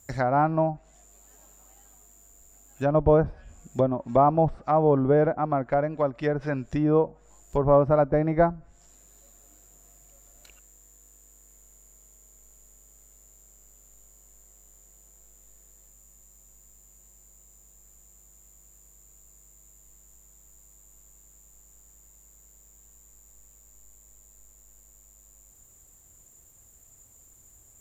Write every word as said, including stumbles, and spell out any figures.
Jarano. Ya no podés. Bueno, vamos a volver a marcar en cualquier sentido. Por favor, sala técnica.